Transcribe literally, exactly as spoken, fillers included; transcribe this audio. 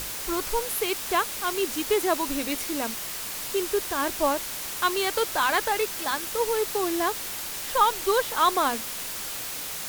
প্রথম সেটটা আমি জিতে যাব ভেবেছিলাম, কিন্তু তারপর আমি এত তাড়াতাড়ি ক্লান্ত হয়ে পড়লাম। সব দোষ আমার।